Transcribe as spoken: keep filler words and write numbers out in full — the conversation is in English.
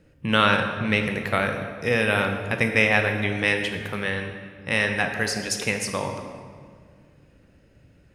not making the cut. It, um, I think they had like new management come in, and that person just canceled all of them.